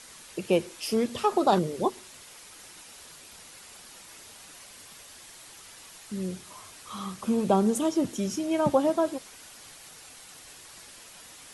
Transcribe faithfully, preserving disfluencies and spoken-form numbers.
이렇게 줄 타고 다니는 거? 음. 아, 그리고 나는 사실 디즈니라고 해가지고